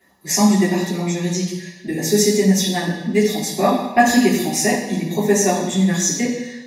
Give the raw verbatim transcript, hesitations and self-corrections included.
Au sein du département juridique de la Société nationale des transports, Patrick est français, il est professeur d'université